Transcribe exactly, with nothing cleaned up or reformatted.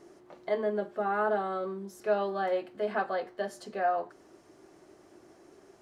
And then the bottoms go like, they have like this to go.